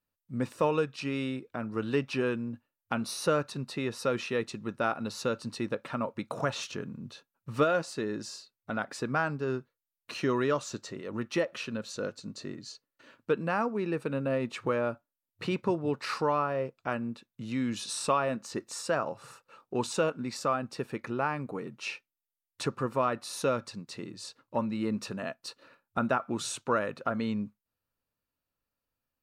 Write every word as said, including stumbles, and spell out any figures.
mythology and religion and certainty associated with that, and a certainty that cannot be questioned, versus Anaximander, curiosity, a rejection of certainties. But now we live in an age where people will try and use science itself, or certainly scientific language, to provide certainties on the internet, and that will spread. I mean,